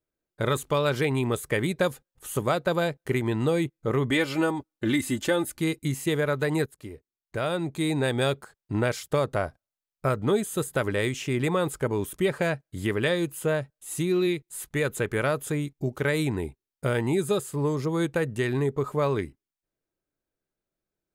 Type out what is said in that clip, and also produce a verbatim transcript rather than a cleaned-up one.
Расположений московитов в Сватово, Кременной, Рубежном, Лисичанске и Северодонецке. Тонкий намек на что-то. Одной из составляющих лиманского успеха являются силы спецопераций Украины. Они заслуживают отдельной похвалы.